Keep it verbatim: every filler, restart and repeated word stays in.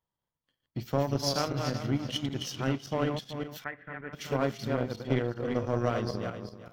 Before the sun had reached its high point, five hundred tribesmen appeared on the horizon.